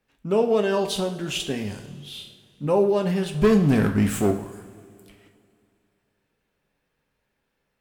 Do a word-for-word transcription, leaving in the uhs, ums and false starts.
No one else understands. No one has been there before.